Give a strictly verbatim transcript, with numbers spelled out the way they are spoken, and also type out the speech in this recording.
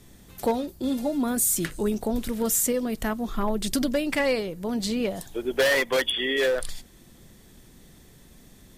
com um romance. Eu encontro você no oitavo round. Tudo bem, Caê? Bom dia. Tudo bem, bom dia.